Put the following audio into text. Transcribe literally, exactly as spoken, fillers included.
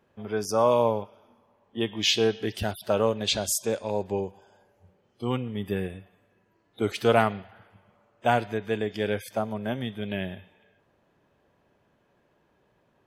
رضا یه گوشه به کفترا نشسته آب و دون میده. دکترم درد دل گرفتم و نمیدونه.